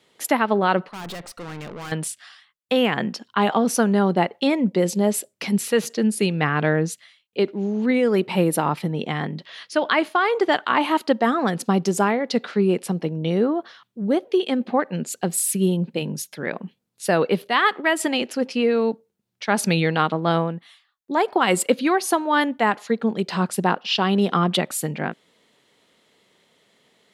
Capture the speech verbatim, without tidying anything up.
to have a lot of projects going at once. And I also know that in business, consistency matters. It really pays off in the end. So I find that I have to balance my desire to create something new with the importance of seeing things through. So if that resonates with you, trust me, you're not alone. Likewise, if you're someone that frequently talks about shiny object syndrome,